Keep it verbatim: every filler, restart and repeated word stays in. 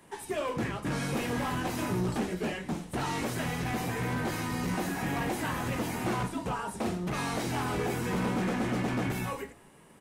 Let's go now, tell me what you want to do, take it back, tell me say that you like something, lots of bosses, all the time with me.